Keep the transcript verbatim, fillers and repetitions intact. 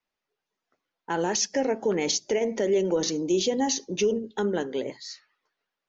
Alaska reconeix trenta llengües indígenes junt amb l'anglès.